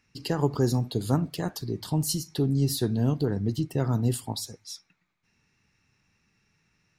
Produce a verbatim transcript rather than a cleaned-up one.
Monica représente vingt-quatre des trente-six thoniers senneurs de la Méditerranée française.